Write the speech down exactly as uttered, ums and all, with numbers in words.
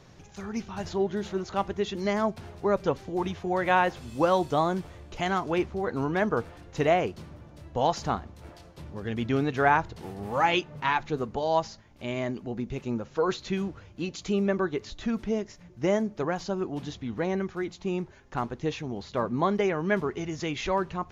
thirty-five soldiers for this competition. Now we're up to forty-four, guys. Well done. Cannot wait for it. And remember, today, boss time. We're going to be doing the draft right after the boss, and we'll be picking the first two. Each team member gets two picks. Then the rest of it will just be random for each team. Competition will start Monday. And remember, it is a shard competition.